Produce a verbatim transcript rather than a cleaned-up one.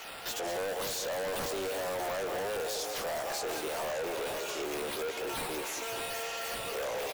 Mister Morris, I want to see how my voice tracks in behind the music and peace. You know,